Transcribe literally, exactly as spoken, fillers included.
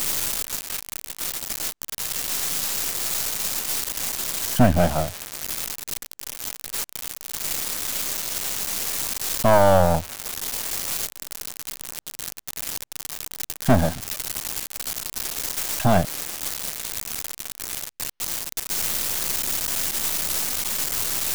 はいはいはい。ああ。はいはい。はい。